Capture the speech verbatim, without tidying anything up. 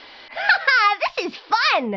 This is fun!